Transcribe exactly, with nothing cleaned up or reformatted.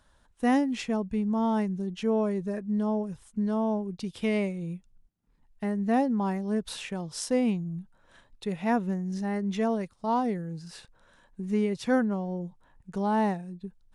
Then shall be mine the joy that knoweth no decay, and then my lips shall sing to heaven's angelic lyres the eternal glad